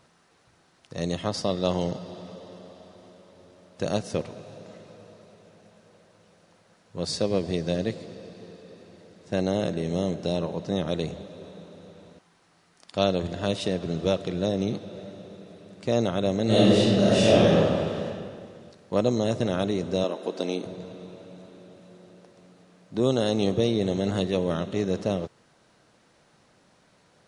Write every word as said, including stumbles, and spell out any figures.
يعني حصل له تأثر، والسبب في ذلك ثناء الإمام الدارقطني عليه. قال في الحاشية ابن الباقلاني: كان على منهج الأشاعرة، ولما أثنى عليه الدارقطني دون أن يبين منهجه وعقيدته